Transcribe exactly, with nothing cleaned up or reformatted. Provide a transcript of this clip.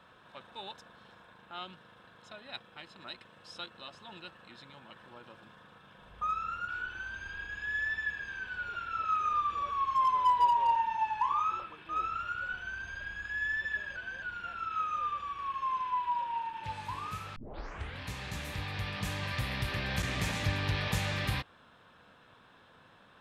I bought. Um, so yeah, how to make soap last longer using your microwave oven.